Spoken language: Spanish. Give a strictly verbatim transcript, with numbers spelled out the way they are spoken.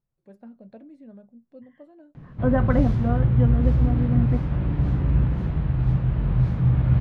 Dispuestas a contarme y si no me cuentan, pues no pasa nada. O sea, por ejemplo, yo no sé cómo hacen en